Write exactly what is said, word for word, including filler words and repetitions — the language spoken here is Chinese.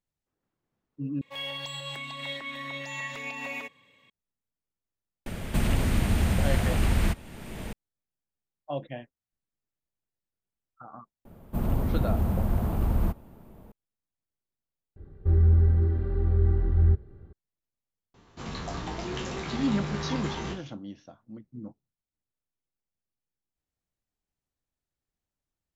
嗯嗯。OK。好。是的。一年不进去是什么意思啊？我没听懂。